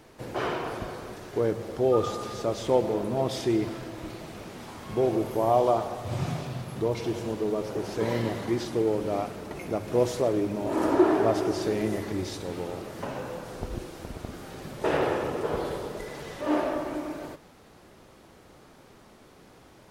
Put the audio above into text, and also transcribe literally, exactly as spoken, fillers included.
koje post sa sobom nosi. Bogu hvala, došli smo do vaskrsenja Hristovoga, da proslavimo vaskrsenje Hristovo.